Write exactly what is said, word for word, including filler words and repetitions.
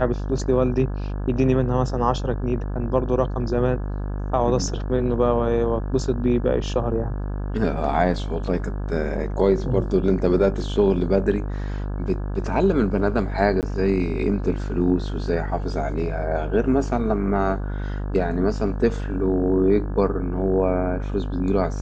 بفلوس لوالدي يديني منها مثلا عشرة جنيه، ده كان برضو رقم زمان اقعد اصرف منه بقى و- واتبسط بيه باقي الشهر يعني. عايش والله. كانت آه، كويس برضو اللي انت بدأت الشغل بدري. بت- بتعلم البني آدم حاجة زي قيمة الفلوس وازاي يحافظ عليها، غير مثلا لما يعني مثلا طفل ويكبر ان هو الفلوس بتجيله على